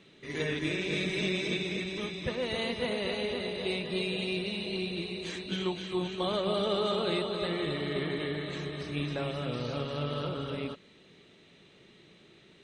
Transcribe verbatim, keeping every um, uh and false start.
गरीब पहलेगी लुक़माए खिला